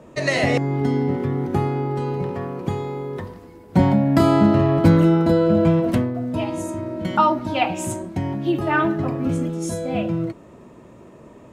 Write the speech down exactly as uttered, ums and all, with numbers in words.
Yes. Oh yes. He found a reason to stay.